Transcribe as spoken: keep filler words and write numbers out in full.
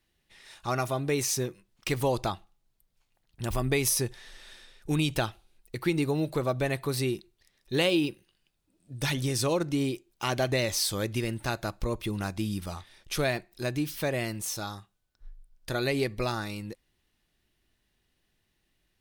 ha una fanbase che vota, una fanbase unita, e quindi comunque va bene così. Lei dagli esordi ad adesso è diventata proprio una diva, cioè la differenza tra lei e Blind